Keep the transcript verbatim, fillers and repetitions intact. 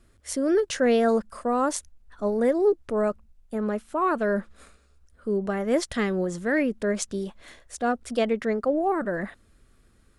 Soon the trail crossed a little brook, and my father, who by this time was very thirsty, stopped to get a drink of water.